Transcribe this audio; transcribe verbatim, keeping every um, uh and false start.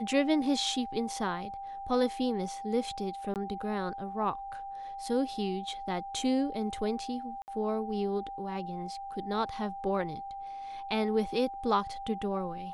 driven his sheep inside, Polyphemus lifted from the ground a rock so huge that two and twenty four-wheeled wagons could not have borne it, and with it blocked the doorway.